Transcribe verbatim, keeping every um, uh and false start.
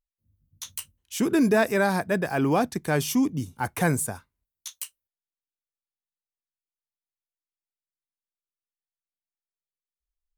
Shuɗin da'ira haɗe da alwatika shuɗi a kansa.